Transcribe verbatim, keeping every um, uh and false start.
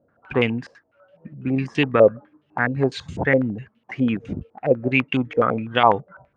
Prince Beelzebub and his friend Thief agree to join Rao.